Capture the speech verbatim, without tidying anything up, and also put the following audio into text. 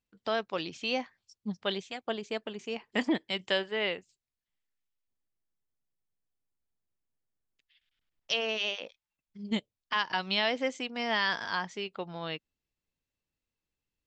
todo de policía, policía, policía, policía. Entonces, eh, a, a mí a veces sí me da así como de